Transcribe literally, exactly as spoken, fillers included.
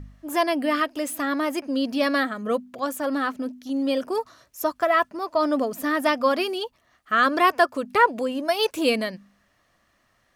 एकजना ग्राहकले सामाजिक मिडियामा हाम्रो पसलमा आफ्नो किनमेलको सकारात्मक अनुभव साझा गरे नि हाम्रा त खुट्टा भुइँमै थिएनन्।